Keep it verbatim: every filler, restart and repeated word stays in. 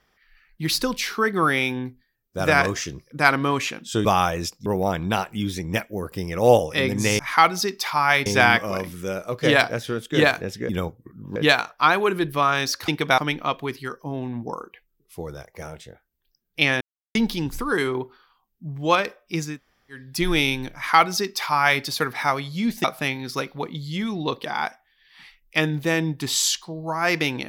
you're still triggering that, that emotion. That emotion. So advised Rowan not using networking at all in Ex- the name. How does it tie exactly of the okay? Yeah. That's that's good. Yeah. That's good. You know. Yeah, I would have advised think about coming up with your own word for that. Gotcha. And thinking through what is it you're doing? How does it tie to sort of how you think about things, like what you look at, and then describing it